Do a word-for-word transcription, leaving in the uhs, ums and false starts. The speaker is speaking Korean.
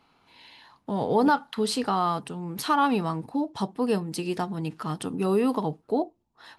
어, 워낙 도시가 좀 사람이 많고 바쁘게 움직이다 보니까 좀 여유가 없고